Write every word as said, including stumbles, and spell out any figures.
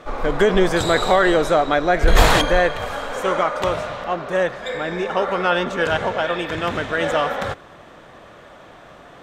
The good news is my cardio's up. My legs are fucking dead. Still got close. I'm dead. My knee, I hope I'm not injured. I hope I don't even know my brain's off.